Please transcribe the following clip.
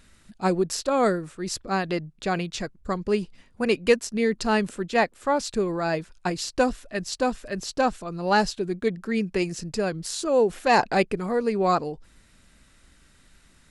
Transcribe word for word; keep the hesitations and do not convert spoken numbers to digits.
"I would starve," responded Johnny Chuck promptly. "When it gets near time for Jack Frost to arrive, I stuff and stuff and stuff on the last of the good green things until I'm so fat I can hardly waddle."